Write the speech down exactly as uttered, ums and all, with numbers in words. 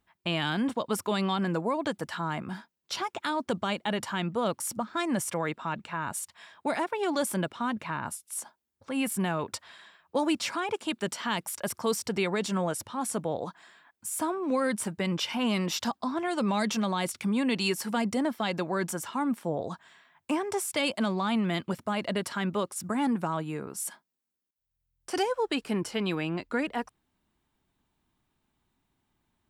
and what was going on in the world at the time, check out the Bite at a Time Books Behind the Story podcast, wherever you listen to podcasts. Please note, while we try to keep the text as close to the original as possible, some words have been changed to honor the marginalized communities who've identified the words as harmful, and to stay in alignment with Bite at a Time Books' brand values. Today we'll be continuing Great Ex-